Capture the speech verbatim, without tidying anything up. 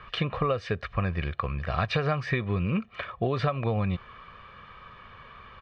킹콜라 세트 보내드릴 겁니다. 아차상 세 분, 오삼공오 님